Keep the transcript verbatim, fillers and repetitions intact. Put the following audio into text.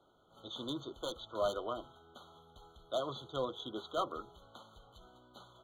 and she needs it fixed right away. That was until she discovered